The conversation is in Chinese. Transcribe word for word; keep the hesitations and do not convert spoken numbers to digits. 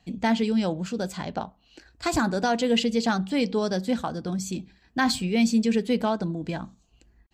但是拥有无数的财宝。他想得到这个世界上最多的最好的东西，那许愿心就是最高的目标。